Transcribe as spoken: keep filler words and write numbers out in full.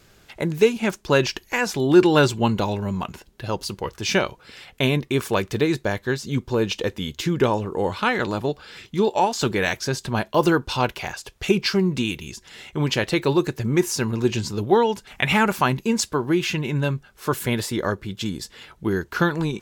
And they have pledged as little as one dollar a month to help support the show. And if, like today's backers, you pledged at the two dollars or higher level, you'll also get access to my other podcast, Patron Deities, in which I take a look at the myths and religions of the world and how to find inspiration in them for fantasy R P Gs. We're currently